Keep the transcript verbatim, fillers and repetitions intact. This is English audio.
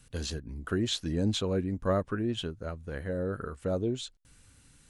Does it increase the insulating properties of the hair or feathers?